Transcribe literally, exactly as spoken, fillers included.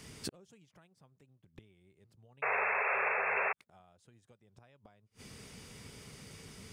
So, so he's trying something today. It's morning now. And, uh, so he's got the entire bind.